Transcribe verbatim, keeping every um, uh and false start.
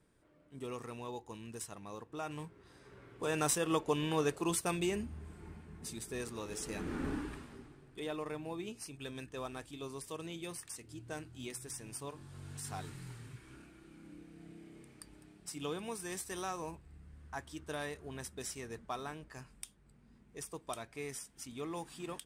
Yo los remuevo con un desarmador plano. Pueden hacerlo con uno de cruz también, si ustedes lo desean. Yo ya lo removí, simplemente van aquí los dos tornillos, se quitan y este sensor sale. Si lo vemos de este lado, aquí trae una especie de palanca. ¿Esto para qué es? Si yo lo giro,